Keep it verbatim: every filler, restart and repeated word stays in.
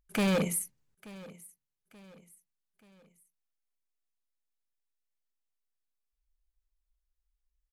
¿Qué es? ¿Qué es? ¿Qué es? ¿Qué es?